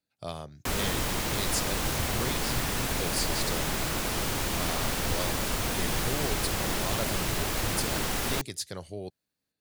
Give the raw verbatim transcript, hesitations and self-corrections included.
Um, and it's a great ecosystem. Uh, well, it holds a lot of importance, and I think it's going to hold